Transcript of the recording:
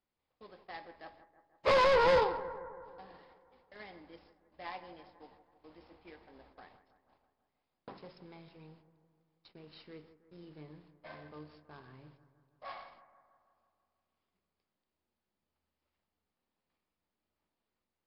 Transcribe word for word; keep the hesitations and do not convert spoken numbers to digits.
pull the fabric up. Uh, and this bagginess will, will disappear from the front. Just measuring to make sure it's even on both sides.